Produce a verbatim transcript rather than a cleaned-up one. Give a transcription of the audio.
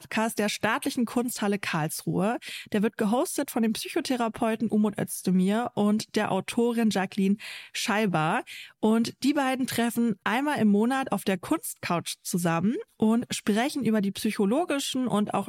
Podcast der Staatlichen Kunsthalle Karlsruhe. Der wird gehostet von dem Psychotherapeuten Umut Özdemir und der Autorin Jacqueline Scheiber. Und die beiden treffen einmal im Monat auf der Kunstcouch zusammen und sprechen über die psychologischen und auch